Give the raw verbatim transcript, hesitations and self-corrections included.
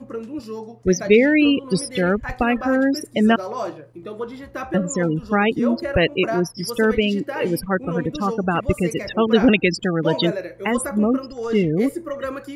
was very disturbed by hers, and not necessarily frightened, but it was disturbing. It was hard for her to talk about because it totally went against her religion, as most do.